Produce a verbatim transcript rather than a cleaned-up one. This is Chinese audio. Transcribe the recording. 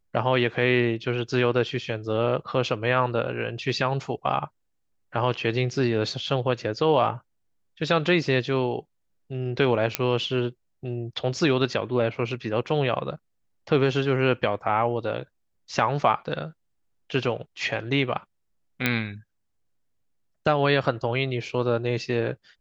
然后也可以就是自由的去选择和什么样的人去相处啊，然后决定自己的生生活节奏啊，就像这些就，嗯，对我来说是，嗯，从自由的角度来说是比较重要的，特别是就是表达我的想法的这种权利吧。嗯但我也很同意你说的那些，